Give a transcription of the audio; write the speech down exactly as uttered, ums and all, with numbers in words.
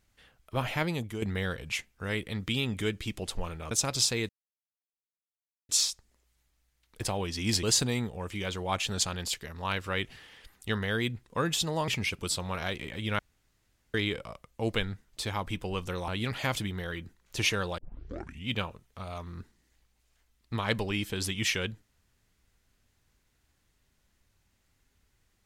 about having a good marriage, right? And being good people to one another. That's not to say it's it's always easy. Listening, or if you guys are watching this on Instagram Live, right? You're married or just in a long relationship with someone. I, you know, I'm very uh, open to how people live their life. You don't have to be married to share life. You don't. Um, my belief is that you should.